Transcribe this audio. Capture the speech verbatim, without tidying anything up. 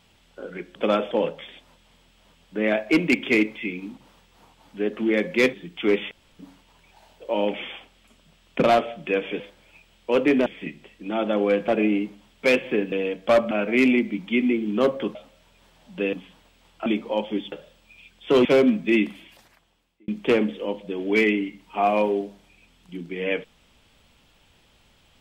results, they are indicating that we are getting a situation of trust deficit, ordinary. In other words, the person, the public are really beginning not to the public officers. So term this in terms of the way how you behave.